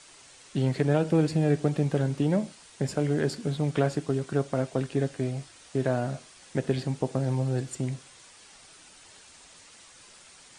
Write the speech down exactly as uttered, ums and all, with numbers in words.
Y en general todo el cine de Quentin Tarantino es algo, es, es un clásico, yo creo, para cualquiera que quiera meterse un poco en el mundo del cine.